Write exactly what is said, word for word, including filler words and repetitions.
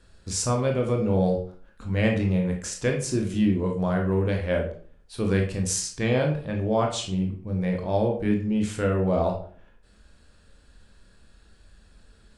the summit of a knoll, commanding an extensive view of my road ahead, so they can stand and watch me when they all bid me farewell.